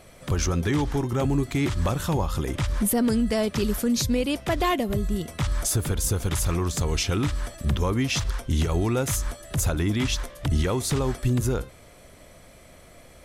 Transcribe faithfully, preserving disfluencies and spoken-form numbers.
په ژوندیو پروګرامونو کې برخه واخلئ. زموږ د ټلیفون شمیرې په دا ډول دي: صفر صفر څلور سوه شل دوه ویشت یولس څلېرویشت یو سل او پنځه.